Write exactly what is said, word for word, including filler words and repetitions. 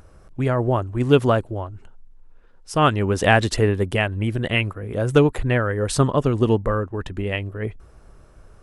We are one. We live like one. Sonia was agitated again and even angry, as though a canary or some other little bird were to be angry.